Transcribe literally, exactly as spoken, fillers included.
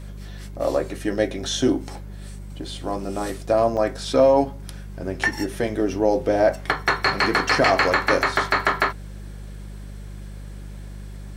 Uh, like if you're making soup, just run the knife down like so, and then keep your fingers rolled back and give a chop like this.